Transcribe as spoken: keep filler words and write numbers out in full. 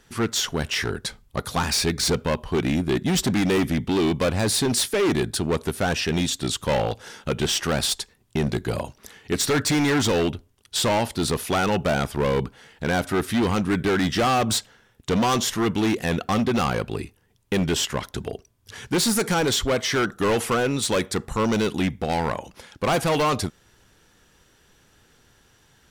favorite sweatshirt, a classic zip-up hoodie that used to be navy blue but has since faded to what the fashionistas call a distressed indigo. It's thirteen years old, soft as a flannel bathrobe, and after a few hundred dirty jobs, demonstrably and undeniably indestructible. This is the kind of sweatshirt girlfriends like to permanently borrow, but I've held on to